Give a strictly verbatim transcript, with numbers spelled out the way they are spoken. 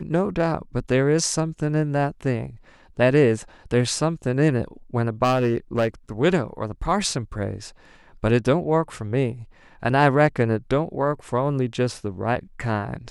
No doubt, but there is something in that thing. That is, there's something in it when a body like the widow or the parson prays. But it don't work for me, and I reckon it don't work for only just the right kind.